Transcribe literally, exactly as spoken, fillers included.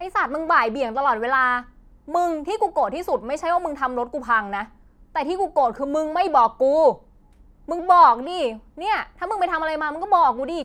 ไอสัตว์มึงบ่ายเบี่ยงตลอดเวลามึงที่กูโกรธที่สุดไม่ใช่ว่ามึงทำรถกูพังนะแต่ที่กูโกรธคือมึงไม่บอกกูมึงบอกดิเนี่ยถ้ามึงไปทำอะไรมามึงก็บอกกูดิ